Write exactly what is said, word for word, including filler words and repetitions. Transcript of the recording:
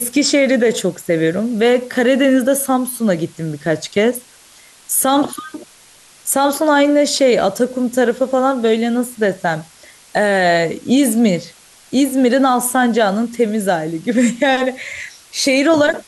Eskişehir'i de çok seviyorum ve Karadeniz'de Samsun'a gittim birkaç kez. Samsun, Samsun aynı şey Atakum tarafı falan böyle nasıl desem ee, İzmir. İzmir'in Alsancak'ın temiz hali gibi yani şehir olarak